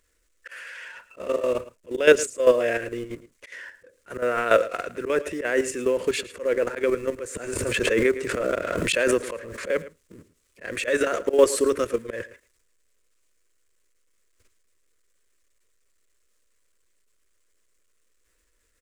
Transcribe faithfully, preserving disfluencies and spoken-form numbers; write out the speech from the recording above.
آه، والله يا اسطى يعني انا دلوقتي عايز اللي هو اخش اتفرج على حاجه بالنوم، بس حاسسها مش هتعجبني فمش عايز اتفرج، فاهم؟ يعني مش عايز ابوظ صورتها في دماغي.